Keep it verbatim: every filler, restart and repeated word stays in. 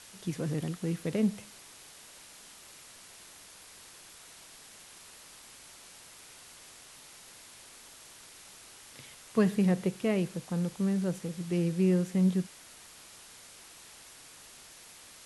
quiso hacer algo diferente. Pues fíjate que ahí fue cuando comenzó a hacer de videos en YouTube.